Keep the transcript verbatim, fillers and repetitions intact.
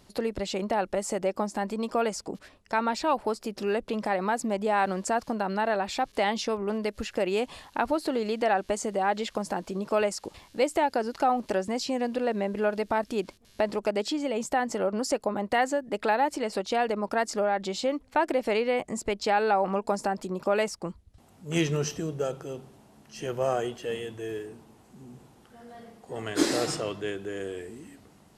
fostului președinte al P S D, Constantin Nicolescu. Cam așa au fost titlurile prin care mass media a anunțat condamnarea la șapte ani și opt luni de pușcărie a fostului lider al P S D Argeș, Constantin Nicolescu. Vestea a căzut ca un trăznet și în rândurile membrilor de partid. Pentru că deciziile instanțelor nu se comentează, declarațiile social-democraților argeșeni fac referire în special la omul Constantin Nicolescu. Nici nu știu dacă ceva aici e de comentat sau de... de...